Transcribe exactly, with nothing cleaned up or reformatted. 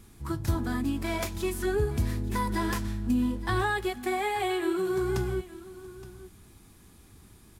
言葉にできずただ見上げてる